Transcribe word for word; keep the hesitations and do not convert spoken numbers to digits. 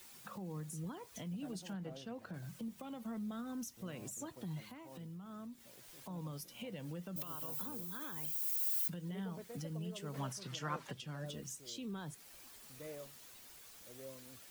Cords. What? And he was trying to choke her in front of her mom's place. What the heck? And Mom almost hit him with a bottle. Oh, my. But now, Denitra wants to drop the charges. She must.